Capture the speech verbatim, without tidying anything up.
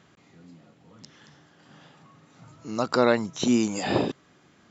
на карантине